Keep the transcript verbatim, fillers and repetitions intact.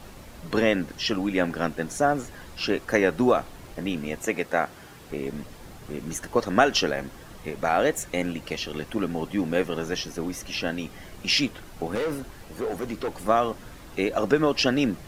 ברנד של וויליאם גרנט אנד סאנס, שכידוע אני מייצג את המזקקות המלט שלהם בארץ. אין לי קשר לטולמורדיו מעבר לזה שזה וויסקי שאני אישית אוהב ועובד איתו כבר הרבה מאוד שנים